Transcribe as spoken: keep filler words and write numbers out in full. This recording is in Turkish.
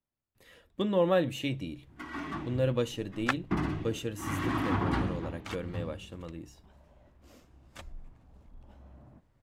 Bu normal bir şey değil. Bunları başarı değil, başarısızlık nedenleri olarak görmeye başlamalıyız.